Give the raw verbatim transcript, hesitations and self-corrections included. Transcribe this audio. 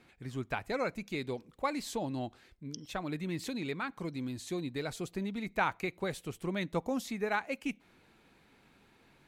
risultati. Allora ti chiedo, quali sono, diciamo, le dimensioni, le macro dimensioni della sostenibilità che questo strumento considera e chi